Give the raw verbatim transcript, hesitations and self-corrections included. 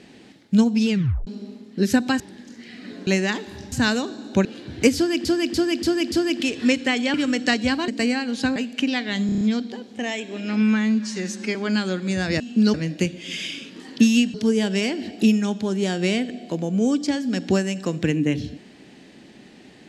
noviembre. ¿Les ha pasado la edad? ¿Pasado? Por eso de eso de eso de eso de eso de que me tallaba, me tallaba, me tallaba los ojos. Ay, qué lagañota traigo, no manches, qué buena dormida había. No mente. Y podía ver y no podía ver, como muchas me pueden comprender.